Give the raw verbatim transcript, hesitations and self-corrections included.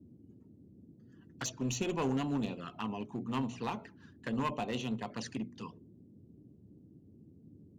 Es conserva una moneda amb el cognom Flac que no apareix en cap escriptor.